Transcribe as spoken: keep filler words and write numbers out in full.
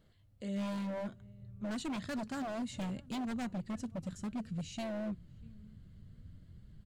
מה שמייחד אותנו, שאם רוב האפליקציות מתייחסות לכבישים